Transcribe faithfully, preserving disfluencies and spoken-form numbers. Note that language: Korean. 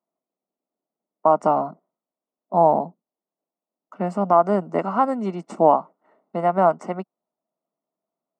맞아. 어. 그래서 나는 내가 하는 일이 좋아. 왜냐면 재밌